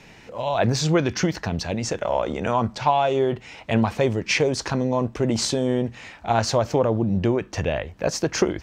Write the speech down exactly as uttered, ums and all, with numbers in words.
Oh, and this is where the truth comes out. And he said, oh, you know, I'm tired and my favorite show's coming on pretty soon, uh, so I thought I wouldn't do it today. That's the truth.